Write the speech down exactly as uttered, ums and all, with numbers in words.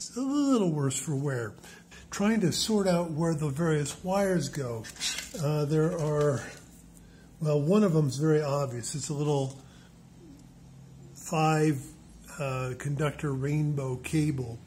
It's a little worse for wear. Trying to sort out where the various wires go. Uh, there are, well, one of them is very obvious. It's a little five uh, conductor rainbow cable